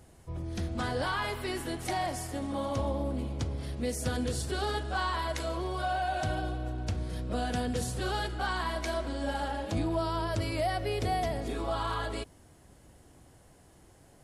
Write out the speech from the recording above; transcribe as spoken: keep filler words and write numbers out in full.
My life is a testimony, misunderstood by the world, but understood by the blood. You are the evidence. You are the